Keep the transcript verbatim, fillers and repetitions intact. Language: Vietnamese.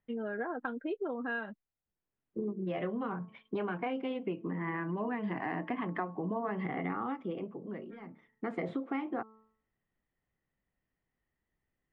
hai người rất là thân thiết luôn ha. Ừ, dạ đúng rồi. Nhưng mà cái cái việc mà mối quan hệ, cái thành công của mối quan hệ đó thì em cũng nghĩ là nó sẽ xuất phát